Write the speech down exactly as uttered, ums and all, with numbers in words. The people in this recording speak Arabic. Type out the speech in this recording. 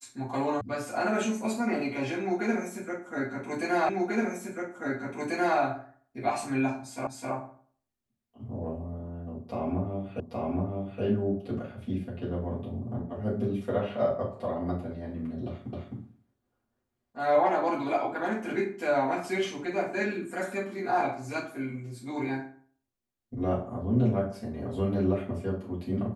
مكرونه. بس انا بشوف اصلا يعني كجيم وكده بحس الفراخ كبروتينها وكده بحس الفراخ كبروتينها يبقى احسن من اللحم الصراحه الصراحه. هو طعمها طعمها حلو وبتبقى خفيفة كده برضو. أنا بحب الفراخ أكتر عامة يعني من اللحم. آه وانا برضو لا، وكمان انت لو جيت آه، عملت سيرش وكده هتلاقي الفراخ فيها بروتين اعلى بالذات في الصدور يعني. لا، أظن العكس، يعني أظن اللحمة فيها بروتين